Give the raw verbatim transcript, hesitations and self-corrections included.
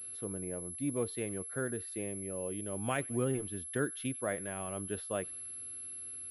so many of them. Deebo Samuel, Curtis Samuel, you know, Mike Williams is dirt cheap right now. And I'm just like,